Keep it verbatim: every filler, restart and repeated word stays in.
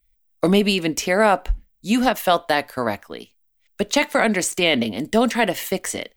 or maybe even tear up, you have felt that correctly. But check for understanding and don't try to fix it.